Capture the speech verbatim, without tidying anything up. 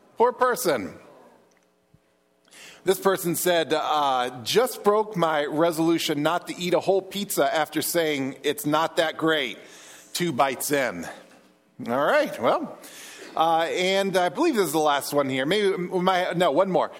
Poor person. This person said, uh, just broke my resolution not to eat a whole pizza after saying it's not that great. Two bites in. All right, well, uh, and I believe this is the last one here. Maybe my, no, one more.